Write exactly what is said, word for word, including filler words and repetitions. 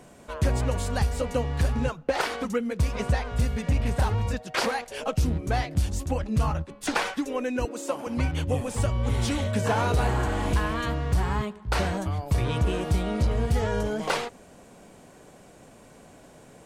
Cuts no slack, so don't cut none back. The remedy is activity, cause opposites attract. A true Mac, sporting Nautica too. You wanna know what's up with me? Well, what's up with you? Cause I like I like the freaky things you do.